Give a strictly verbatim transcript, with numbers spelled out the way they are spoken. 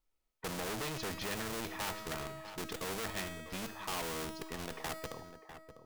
The moldings are generally half-round, which overhang deep hollows in the capital.